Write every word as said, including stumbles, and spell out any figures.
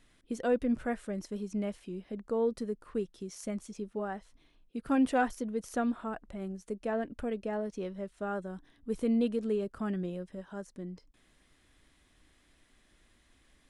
His open preference for his nephew had galled to the quick his sensitive wife, who contrasted with some heart-pangs the gallant prodigality of her father with the niggardly economy of her husband.